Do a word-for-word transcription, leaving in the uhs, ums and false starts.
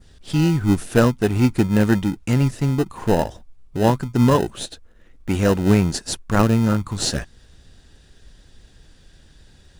He who felt that he could never do anything but crawl, walk at the most, beheld wings sprouting on Cosette.